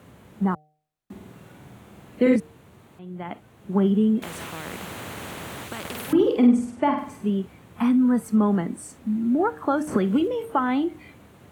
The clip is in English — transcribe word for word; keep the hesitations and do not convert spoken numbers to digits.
Now, there's saying that waiting is hard. But if we inspect the endless moments more closely, we may find